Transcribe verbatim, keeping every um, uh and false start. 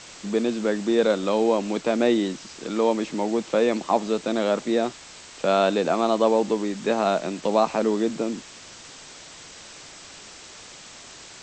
بنسبة كبيرة اللي هو متميز، اللي هو مش موجود في اي محافظة تانية غير فيها. فللأمانة ده برضه بيديها انطباع حلو جدا.